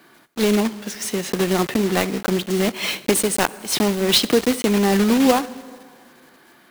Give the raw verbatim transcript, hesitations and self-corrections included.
Les noms, parce que c'est, ça devient un peu une blague, comme je disais. Mais c'est ça. Si on veut chipoter, c'est Menaloua.